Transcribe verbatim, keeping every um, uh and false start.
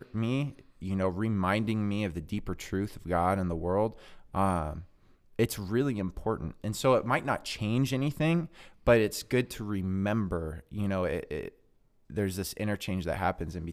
me, you know, reminding me of the deeper truth of God and the world, um, it's really important. And so it might not change anything, but it's good to remember, you know, it, it there's this interchange that happens in